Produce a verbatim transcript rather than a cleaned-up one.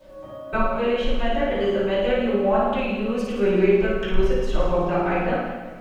Block evaluation method, it is the method you want to use to evaluate the closest stock of the item.